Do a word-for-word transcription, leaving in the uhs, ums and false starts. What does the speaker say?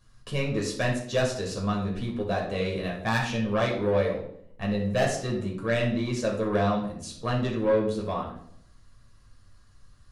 king dispensed justice among the people that day in a fashion right royal, and invested the grandees of the realm in splendid robes of honor.